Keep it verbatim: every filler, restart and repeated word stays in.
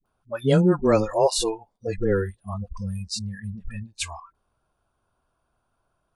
My younger brother also lay buried on the plains near Independence Rock.